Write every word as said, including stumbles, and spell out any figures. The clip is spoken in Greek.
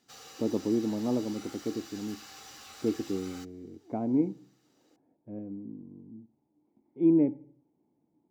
θα τα αποδίδουμε ανάλογα με το πακέτο επικοινωνίας που έχετε κάνει. Ε, είναι